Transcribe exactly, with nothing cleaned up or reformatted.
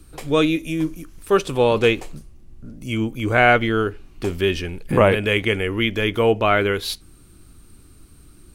Well, you, you, you first of all, they you you have your division, and, right? And they again they read they go by their